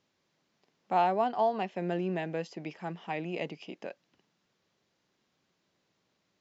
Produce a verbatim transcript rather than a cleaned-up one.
but I want all my family members to become highly educated